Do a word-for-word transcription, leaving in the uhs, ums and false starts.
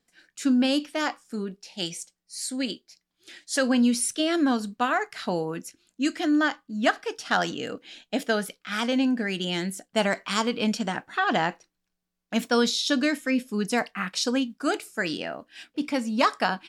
to make that food taste sweet. So when you scan those barcodes, you can let Yucca tell you if those added ingredients that are added into that product, if those sugar-free foods are actually good for you, because Yucca